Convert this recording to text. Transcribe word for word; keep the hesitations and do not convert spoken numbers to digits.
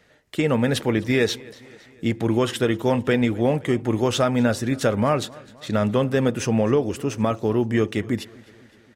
Και οι Ηνωμένες Πολιτείες. Η Υπουργός Εξωτερικών Πένι Γουόνγκ και ο Υπουργός Άμυνας Ρίτσαρντ Μάρλς συναντώνται με τους ομολόγους τους Μάρκο Ρούμπιο και Πιτ